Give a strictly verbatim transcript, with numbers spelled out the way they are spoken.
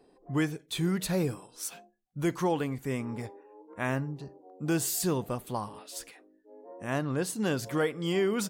with two tails, the crawling thing, and the silver flask. And listeners, great news!